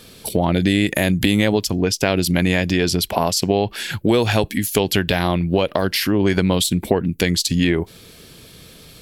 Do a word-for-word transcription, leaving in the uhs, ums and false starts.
quantity, and being able to list out as many ideas as possible will help you filter down what are truly the most important things to you.